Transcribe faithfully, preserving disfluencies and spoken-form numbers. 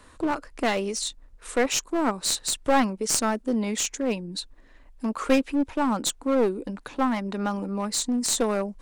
Gluck gazed. Fresh grass sprang beside the new streams, and creeping plants grew and climbed among the moistening soil.